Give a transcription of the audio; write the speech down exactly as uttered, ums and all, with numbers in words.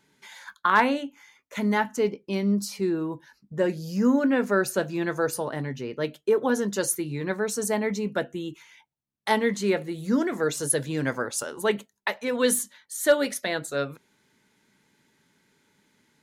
I connected into the universe of universal energy. Like it wasn't just the universe's energy, but the energy of the universes of universes. Like it was so expansive.